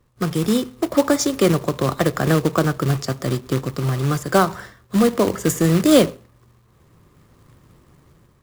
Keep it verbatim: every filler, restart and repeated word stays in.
まあ、下痢も交感神経のことはあるかな、動かなくなっちゃったりっていうこともありますが、もう一歩進んで、